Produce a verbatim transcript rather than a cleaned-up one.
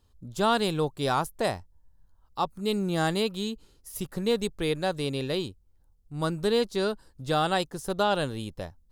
ज्हारें लोकें आस्तै अपने ञ्याणें गी सिक्खने दी प्रेरणा देने लेई मंदरें च जाना इक सधारण रीत ऐ।